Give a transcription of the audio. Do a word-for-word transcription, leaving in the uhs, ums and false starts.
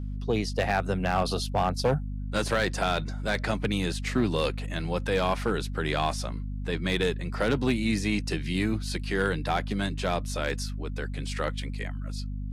pleased to have them now as a sponsor. That's right, Todd. That company is TrueLook, and what they offer is pretty awesome. They've made it incredibly easy to view, secure, and document job sites with their construction cameras.